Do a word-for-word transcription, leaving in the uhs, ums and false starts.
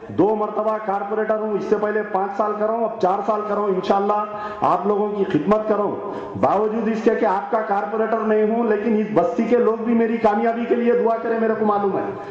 दो मरतबा कारपोरेटर हूँ, इससे पहले पांच साल कर रहा हूँ, अब चार साल कर रहा हूँ, इंशाल्लाह आप लोगों की खिदमत करूँ। बावजूद इसके कि आपका कारपोरेटर नहीं हूँ, लेकिन इस बस्ती के लोग भी मेरी कामयाबी के लिए दुआ करें, मेरे को मालूम है।